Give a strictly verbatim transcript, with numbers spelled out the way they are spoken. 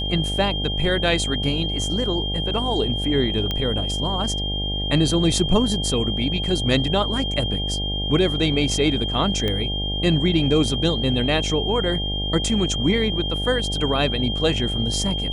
In fact, the Paradise Regained is little, if at all, inferior to the Paradise Lost, and is only supposed so to be because men do not like epics. Whatever they may say to the contrary, in reading those of Milton in their natural order, are too much wearied with the first to derive any pleasure from the second.